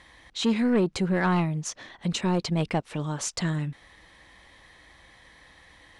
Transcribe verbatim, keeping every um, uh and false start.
She hurried to her irons and tried to make up for lost time.